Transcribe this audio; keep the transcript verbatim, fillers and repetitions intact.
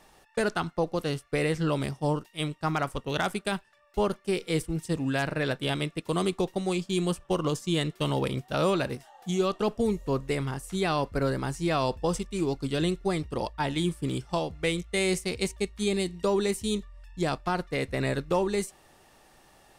pero tampoco te esperes lo mejor en cámara fotográfica porque es un celular relativamente económico, como dijimos, por los ciento noventa dólares. Y otro punto demasiado pero demasiado positivo que yo le encuentro al Infinix Hot veinte ese es que tiene doble SIM, y aparte de tener doble SIM